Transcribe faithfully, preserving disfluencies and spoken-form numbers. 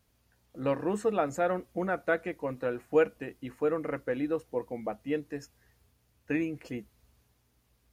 Los rusos lanzaron un ataque contra el fuerte y fueron repelidos por combatientes tlincit.